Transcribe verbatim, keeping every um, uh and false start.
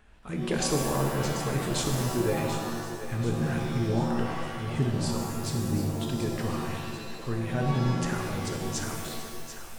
I guess the world was his life for swimming through days, and with that he walked off and hid himself in some leaves to get dry, for he hadn't any towels at his house.